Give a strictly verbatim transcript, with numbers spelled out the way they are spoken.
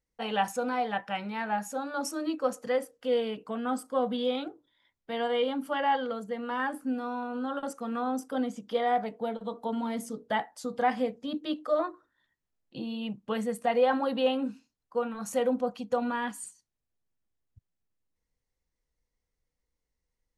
de la zona de La Cañada. Son los únicos tres que conozco bien, pero de ahí en fuera los demás no, no los conozco, ni siquiera recuerdo cómo es su, ta- su traje típico y pues estaría muy bien conocer un poquito más.